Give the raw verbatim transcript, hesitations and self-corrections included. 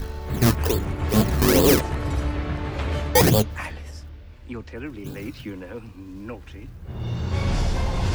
Alice, you're terribly late, you know. Naughty.